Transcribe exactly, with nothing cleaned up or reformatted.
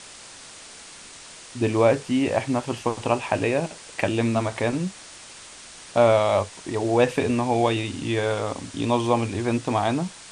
دلوقتي احنا في الفترة الحالية كلمنا مكان آه، ووافق ان هو ي- ي- ينظم الايفنت معانا.